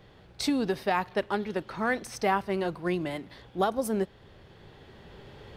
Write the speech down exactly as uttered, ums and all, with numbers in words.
to the fact that under the current staffing agreement, levels in the